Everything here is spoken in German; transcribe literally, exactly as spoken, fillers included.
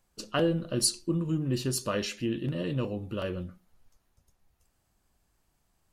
allen als unrühmliches Beispiel in Erinnerung bleiben.